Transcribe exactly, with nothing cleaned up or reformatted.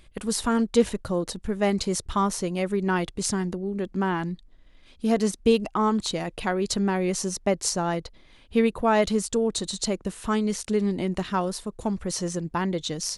It was found difficult to prevent his passing every night beside the wounded man. He had his big armchair carried to Marius's bedside. He required his daughter to take the finest linen in the house for compresses and bandages.